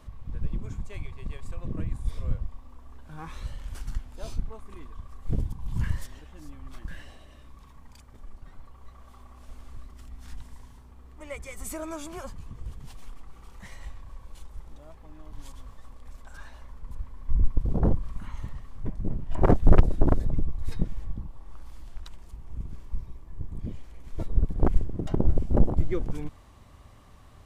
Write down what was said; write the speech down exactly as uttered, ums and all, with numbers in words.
Да ты не будешь вытягивать, я тебе все равно проезд устрою. Ага. Сейчас ты просто лезешь. Не обращай на него внимания. Блять, а это все равно жмет. Да, вполне возможно. Ёб твою.